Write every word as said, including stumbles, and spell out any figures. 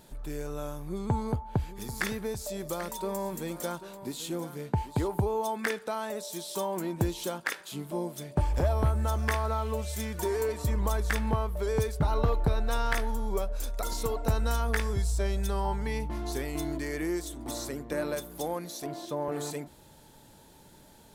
Pela rua, exibe esse batom, vem cá, deixa eu ver. Eu vou aumentar esse som e deixar te envolver. Ela namora a lucidez e mais uma vez tá louca na rua, tá solta na rua e sem nome, sem endereço, sem telefone, sem sonho, sem...